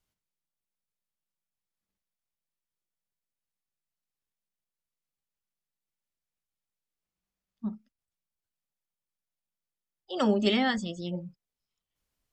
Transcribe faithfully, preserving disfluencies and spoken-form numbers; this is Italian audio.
Inutile, ma sì, sì.